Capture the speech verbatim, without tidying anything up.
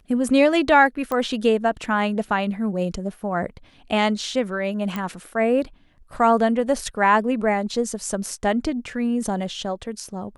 It was nearly dark before she gave up trying to find her way to the fort, and, shivering and half afraid, crawled under the scraggly branches of some stunted trees on a sheltered slope.